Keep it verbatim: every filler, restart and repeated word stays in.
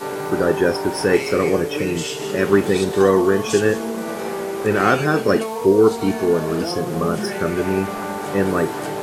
for digestive sake, so I don't want to change everything and throw a wrench in it. And I've had like four people in recent months come to me and like